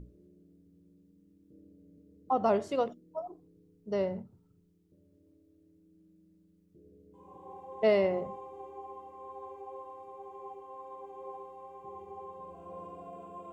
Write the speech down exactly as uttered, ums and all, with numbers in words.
아, 날씨가 추워? 네. 네.